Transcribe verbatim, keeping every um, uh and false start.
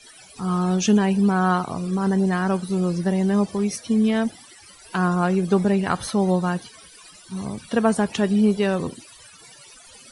Žena ich má, má na ne nárok z verejného poistenia a je dobre ich absolvovať. Treba začať hneď